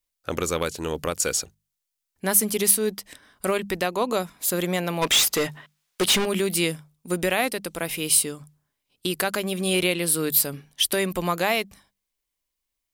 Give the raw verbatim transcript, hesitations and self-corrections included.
образовательного процесса. Нас интересует роль педагога в современном обществе, почему люди выбирают эту профессию и как они в ней реализуются, что им помогает